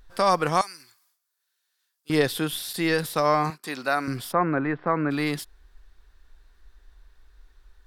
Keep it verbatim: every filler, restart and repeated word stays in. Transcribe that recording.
til Abraham. Jesus sa til dem, sannelig, sannelig,